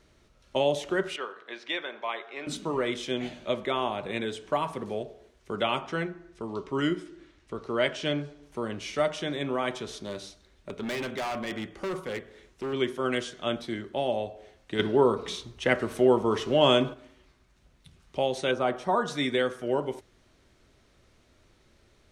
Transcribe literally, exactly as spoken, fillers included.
All Scripture is given by inspiration of God and is profitable for doctrine, for reproof, for correction, for instruction in righteousness, that the man of God may be perfect, thoroughly furnished unto all good works. Chapter four, verse one, Paul says, I charge thee therefore before